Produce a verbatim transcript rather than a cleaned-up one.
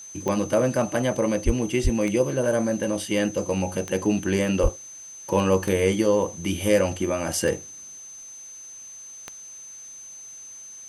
y cuando estaba en campaña prometió muchísimo y yo verdaderamente no siento como que esté cumpliendo con lo que ellos dijeron que iban a hacer.